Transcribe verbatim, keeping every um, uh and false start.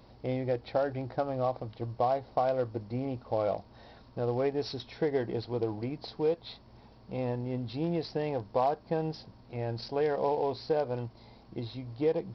and you've got charging coming off of your bifilar Bedini coil. Now the way this is triggered is with a reed switch, and the ingenious thing of Bodkins and Slayer oh oh seven is you get it